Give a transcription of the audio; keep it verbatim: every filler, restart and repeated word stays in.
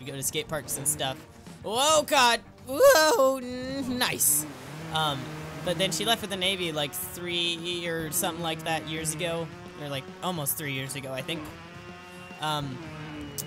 We go to skate parks and stuff. Whoa, God. Whoa, nice. Um, but then she left for the Navy like three or something like that years ago. Or like almost three years ago, I think. Um,